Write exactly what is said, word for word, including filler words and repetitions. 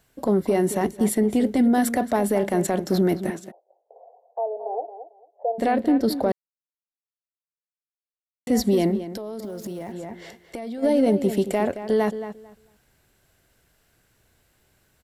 confianza y sentirte más capaz de alcanzar tus metas. Centrarte en tus cualidades bien todos los días te ayuda a identificar las